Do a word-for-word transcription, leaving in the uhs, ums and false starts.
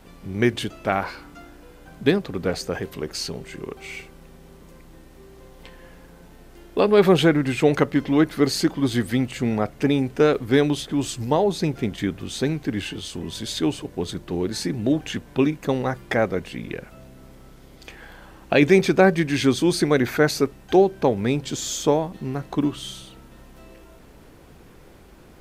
meditar dentro desta reflexão de hoje. Lá no Evangelho de João, capítulo oito, versículos de vinte e um a trinta, vemos que os maus entendidos entre Jesus e seus opositores se multiplicam a cada dia. A identidade de Jesus se manifesta totalmente só na cruz.